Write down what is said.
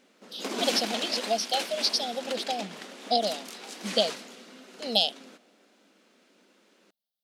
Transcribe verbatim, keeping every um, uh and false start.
Με εξαφανίζει. Βασικά θέλω να σε ξαναδώ μπροστά μου. Ωραία. Dead. Ναι.